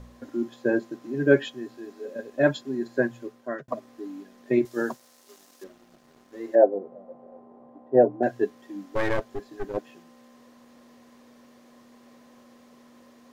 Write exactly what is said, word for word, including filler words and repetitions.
group says that the introduction is, is an absolutely essential part of the uh, paper. And, uh, they have a, a detailed method to write up this introduction.